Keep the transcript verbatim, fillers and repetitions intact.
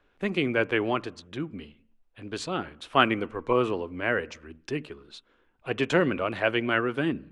thinking that they wanted to dupe me, and besides, finding the proposal of marriage ridiculous, I determined on having my revenge.